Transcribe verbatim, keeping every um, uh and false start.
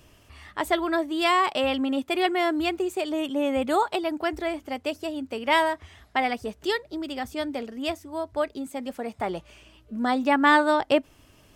Hace algunos días el Ministerio del Medio Ambiente dice, le, lideró el encuentro de estrategias integradas para la gestión y mitigación del riesgo por incendios forestales. Mal llamado, eh,